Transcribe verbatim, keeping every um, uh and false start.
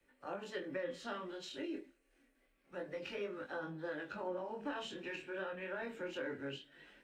I was in bed sound asleep when they came and uh, called all passengers put on your life preservers.